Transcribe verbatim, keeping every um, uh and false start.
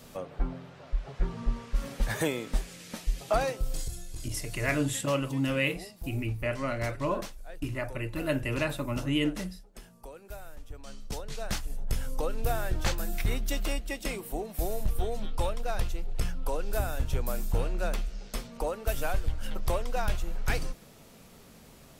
Y se quedaron solos una vez y mi perro agarró y le apretó el antebrazo con los dientes. Con ganche, man, chi chi chi chi chi, fum fum fum, con ganche, con ganche, man, con ganche, con gallalo, con ganche, ay.